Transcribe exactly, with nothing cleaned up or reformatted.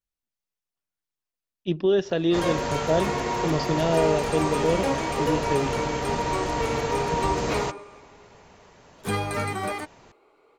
Y pude salir del jacal como si nada de aquel dolor hubiese visto.